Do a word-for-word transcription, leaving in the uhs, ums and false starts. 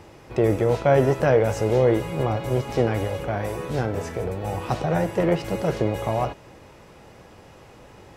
っていう業界自体がすごい、まあ、ニッチな業界なんですけども、働いてる人たちも変わって